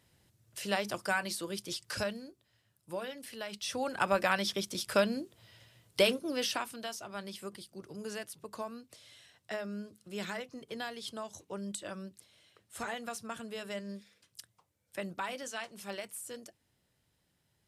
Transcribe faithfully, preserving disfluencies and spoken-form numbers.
vielleicht auch gar nicht so richtig können, wollen vielleicht schon, aber gar nicht richtig können, denken, wir schaffen das, aber nicht wirklich gut umgesetzt bekommen. Ähm, wir halten innerlich noch und ähm, vor allem, was machen wir, wenn, wenn beide Seiten verletzt sind?